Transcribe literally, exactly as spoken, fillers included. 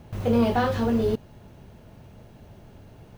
เป็นยังไงบ้างคะวันนี้